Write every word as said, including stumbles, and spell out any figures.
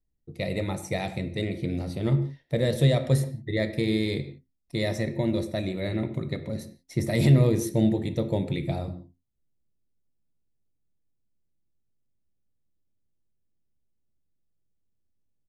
porque hay demasiada gente en el gimnasio, ¿no? Pero eso ya pues tendría que, que hacer cuando está libre, ¿no? Porque pues si está lleno es un poquito complicado.